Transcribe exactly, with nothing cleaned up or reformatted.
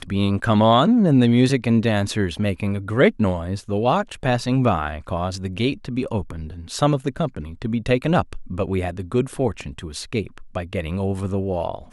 being come on, and the music and dancers making a great noise, the watch passing by caused the gate to be opened and some of the company to be taken up, but we had the good fortune to escape by getting over the wall.